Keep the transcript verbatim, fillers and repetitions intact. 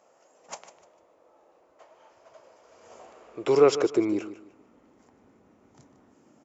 дурашка ты мир